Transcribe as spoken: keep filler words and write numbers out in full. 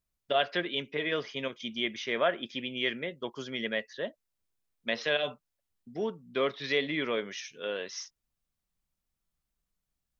Darter Imperial Hinoki diye bir şey var. iki bin yirmi dokuz milimetre. Mesela bu dört yüz elli euroymuş. Ee,